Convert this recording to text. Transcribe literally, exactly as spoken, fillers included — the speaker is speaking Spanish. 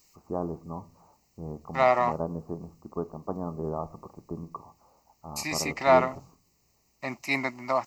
sociales, ¿no? Eh, como claro. Era en ese, en ese tipo de campaña donde daba soporte técnico. Uh, sí, sí, claro. Entiendo, entiendo